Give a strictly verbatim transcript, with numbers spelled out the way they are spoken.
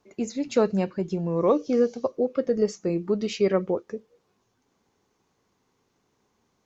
извлечет необходимые уроки из этого опыта для своей будущей работы.